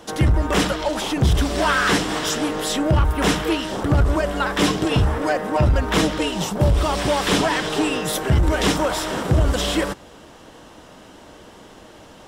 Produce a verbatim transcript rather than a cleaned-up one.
Different but the ocean's too wide. Sweeps you off your feet, blood red like a beat. Red rum and rubies, woke up off crab keys. Breakfast on the ship.